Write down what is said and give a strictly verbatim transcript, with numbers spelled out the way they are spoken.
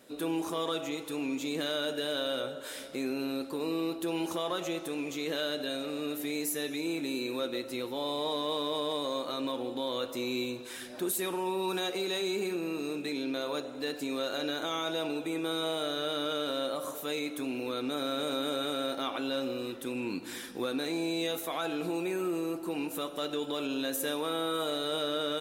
كنتم خرجتم جهادا إن كنتم خرجتم جهادا في سبيلي وابتغاء مرضاتي تسرون إليهم بالمودة وأنا أعلم بما أخفيتم وما أعلنتم ومن يفعله منكم فقد ضل سواء